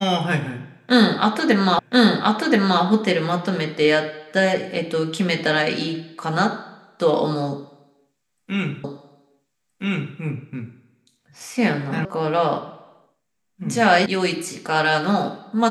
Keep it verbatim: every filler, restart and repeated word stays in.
ああ、はいはい。うん、後でまあ、うん、後でまあ、ホテルまとめてやった、えっと、決めたらいいかなとは思う。うん。うん、うん、うん。せやな。だなるから、じゃあ、夜市からの、ま